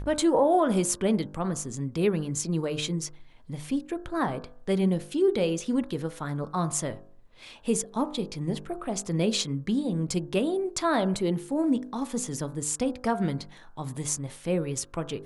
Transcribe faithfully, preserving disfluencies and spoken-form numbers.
But to all his splendid promises and daring insinuations, Lafitte replied that in a few days he would give a final answer, his object in this procrastination being to gain time to inform the officers of the state government of this nefarious project.